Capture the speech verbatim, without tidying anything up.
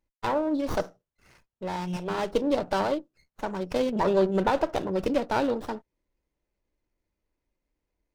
báo với sụp là ngày mai chín giờ tới, xong rồi cái mọi người mình báo tất cả mọi người chín giờ tới luôn, xong